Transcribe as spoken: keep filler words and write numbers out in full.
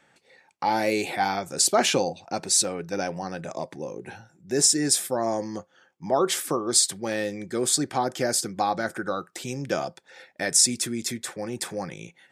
I have a special episode that I wanted to upload. This is from March first when Ghostly Podcast and Bob After Dark teamed up at C two E two twenty twenty